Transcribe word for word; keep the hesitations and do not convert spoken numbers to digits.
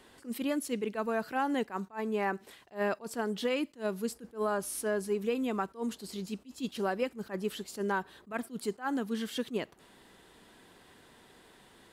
конференции береговой охраны компания OceanJade выступила с заявлением о том, что среди пяти человек, находившихся на борту «Титана», выживших нет.